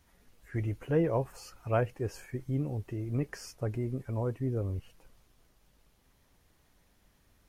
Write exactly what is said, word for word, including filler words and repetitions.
Für die Play-offs reichte es für ihn und die Knicks dagegen erneut wieder nicht.